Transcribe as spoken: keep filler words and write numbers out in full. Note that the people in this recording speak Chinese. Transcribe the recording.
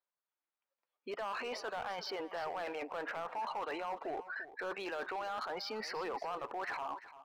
一道黑色的暗线在外面贯穿丰厚的腰部，遮蔽了中央恒星所有光的波长。